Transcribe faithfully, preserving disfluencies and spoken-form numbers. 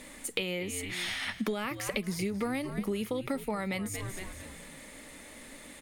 is Black's exuberant, gleeful performance